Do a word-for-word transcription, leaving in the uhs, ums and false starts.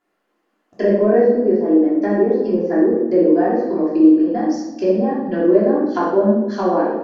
Recorre estudios alimentarios y de salud de lugares como Filipinas, Kenia, Noruega, Japón, Hawái.